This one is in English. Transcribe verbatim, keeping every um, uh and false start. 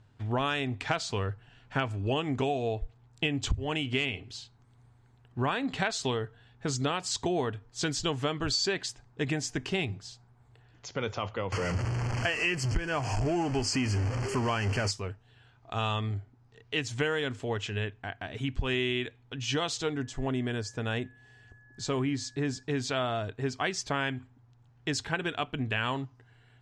Ryan Kesler have one goal in twenty games. Ryan Kesler has not scored since November sixth against the Kings. It's been a tough go for him. It's been a horrible season for Ryan Kesler. Um, it's very unfortunate. He played just under twenty minutes tonight, so he's his his uh, his ice time is kind of been up and down